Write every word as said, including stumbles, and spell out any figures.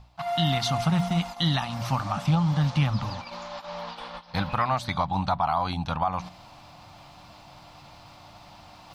les ofrece la información del tiempo. El pronóstico apunta para hoy intervalos